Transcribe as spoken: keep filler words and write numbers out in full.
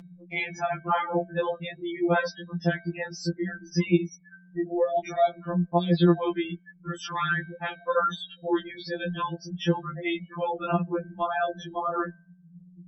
Antiviral pill in the U S to protect against severe disease. The oral drug from Pfizer will be prescribed at first for use in adults and children aged twelve and up with mild to moderate